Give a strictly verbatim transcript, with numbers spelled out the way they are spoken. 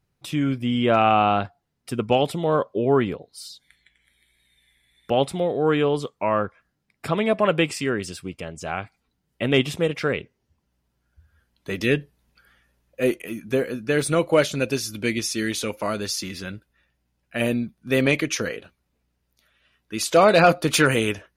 to the uh, to the Baltimore Orioles. Baltimore Orioles are coming up on a big series this weekend, Zach, and they just made a trade. They did. There, there's no question that this is the biggest series so far this season, and they make a trade. They start out the trade